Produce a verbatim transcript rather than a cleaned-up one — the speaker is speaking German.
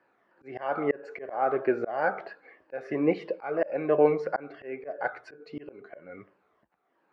Sie haben jetzt gerade gesagt, dass Sie nicht alle Änderungsanträge akzeptieren können.